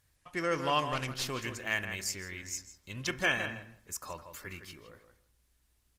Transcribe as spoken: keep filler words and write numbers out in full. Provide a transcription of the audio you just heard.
popular long-running children's anime series in Japan is called Pretty Cure.